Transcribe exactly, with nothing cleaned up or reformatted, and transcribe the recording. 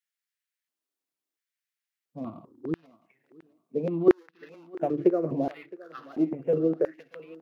हाँ, वही लेकिन वो लेकिन वो कम से कम हमारे हमारी टीचर बोलते हैं